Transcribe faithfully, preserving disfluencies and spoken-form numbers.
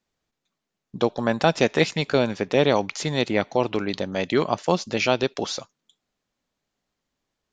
Documentația tehnică în vederea obținerii acordului de mediu a fost deja depusă.